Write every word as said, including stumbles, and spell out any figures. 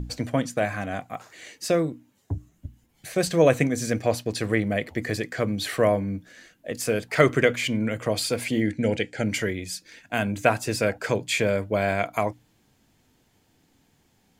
Interesting points there, Hannah. So, first of all, I think this is impossible to remake because it comes from, it's a co-production across a few Nordic countries, and that is a culture where I'll